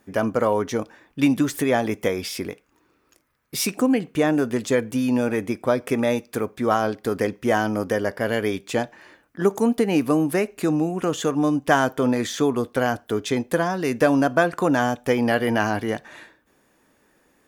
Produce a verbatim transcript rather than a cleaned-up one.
D'Ambrogio, l'industriale tessile. Siccome il piano del giardino era di qualche metro più alto del piano della Carareccia, lo conteneva un vecchio muro sormontato nel solo tratto centrale da una balconata in arenaria,